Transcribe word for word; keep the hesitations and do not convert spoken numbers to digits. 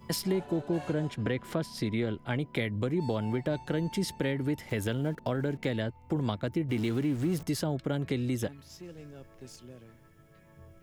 Nestle cocoa crunch breakfast cereal आनी Cadbury Bournvita crunchy spread with hazelnut order केल्यात पूण म्हाका ती डिलिव्हरी वीस दिसां उपरांत केल्ली जाय.